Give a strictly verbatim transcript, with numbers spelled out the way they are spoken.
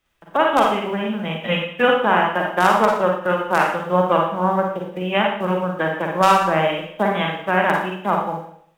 Pašvaldību līmenī Rīgas pilsēta, Daugavpils pilsēta un Daugavas novads ir tie, kur ugunsdzēsēju glābēji saņēmis vairāk izsaukumu